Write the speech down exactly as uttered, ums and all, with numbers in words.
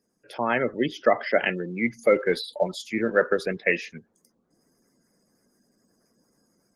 a time of restructure and renewed focus on student representation.